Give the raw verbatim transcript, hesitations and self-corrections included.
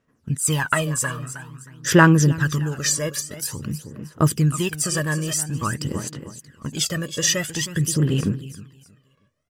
und sehr einsam. Schlangen sind pathologisch selbstbezogen, auf dem Weg zu seiner nächsten Beute ist und ich damit beschäftigt bin zu leben.